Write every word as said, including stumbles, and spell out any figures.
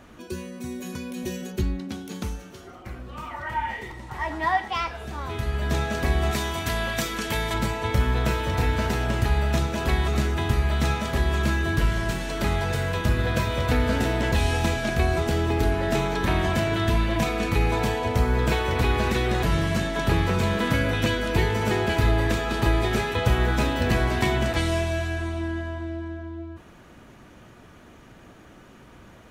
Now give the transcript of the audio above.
I know that song.